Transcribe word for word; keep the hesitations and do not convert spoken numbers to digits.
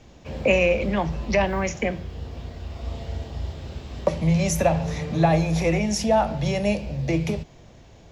Eh, no, ya no es tiempo. Ministra, ¿la injerencia viene de qué?